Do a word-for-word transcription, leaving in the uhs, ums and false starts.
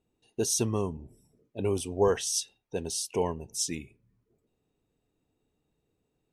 the Simoom, and it was worse than a storm at sea.